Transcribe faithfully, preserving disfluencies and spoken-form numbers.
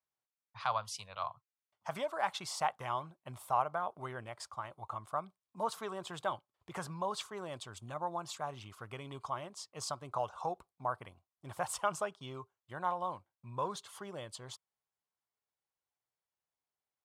how I'm seeing it all. Have you ever actually sat down and thought about where your next client will come from? Most freelancers don't, because most freelancers' number one strategy for getting new clients is something called hope marketing. And if that sounds like you, you're not alone. Most freelancers